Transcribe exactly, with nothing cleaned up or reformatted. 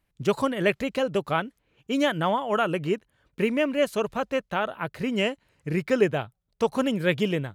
ᱡᱚᱠᱷᱚᱱ ᱤᱞᱮᱠᱴᱨᱤᱠᱮᱞ ᱫᱳᱠᱟᱱ ᱤᱧᱟᱹᱜ ᱱᱟᱶᱟ ᱚᱲᱟᱜ ᱞᱟᱹᱜᱤᱫ ᱯᱨᱤᱢᱤᱭᱟᱢ ᱨᱮ ᱥᱚᱨᱯᱷᱟᱛᱮ ᱛᱟᱨ ᱟᱹᱠᱷᱨᱤᱧᱼᱮ ᱨᱤᱠᱟᱹ ᱞᱮᱫᱟ ᱛᱚᱠᱷᱚᱱ ᱤᱧ ᱨᱟᱹᱜᱤ ᱞᱮᱱᱟ ᱾